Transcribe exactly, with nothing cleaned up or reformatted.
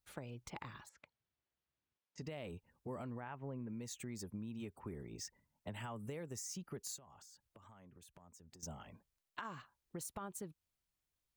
afraid to ask. Today, we're unraveling the mysteries of media queries and how they're the secret sauce behind responsive design. Ah, responsive